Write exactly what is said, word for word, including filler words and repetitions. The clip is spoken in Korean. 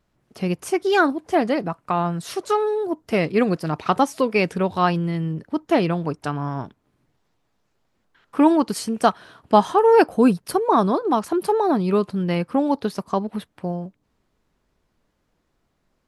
되게 특이한 호텔들? 약간 수중 호텔 이런 거 있잖아. 바닷속에 들어가 있는 호텔 이런 거 있잖아. 그런 것도 진짜 막 하루에 거의 이천만 원? 막 삼천만 원 이러던데 그런 것도 진짜 가보고 싶어.